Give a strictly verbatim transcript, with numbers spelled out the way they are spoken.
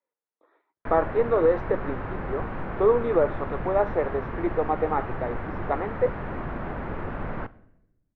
Partiendo de este principio, todo universo que pueda ser descrito matemática y físicamente